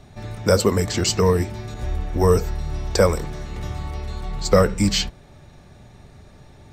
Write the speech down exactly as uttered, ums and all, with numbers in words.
That's what makes your story worth telling. Start each